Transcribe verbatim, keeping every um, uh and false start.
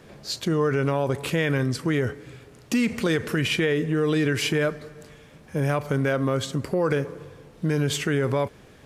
Stuart and all the canons, we are deeply appreciate your leadership in helping that most important ministry of up.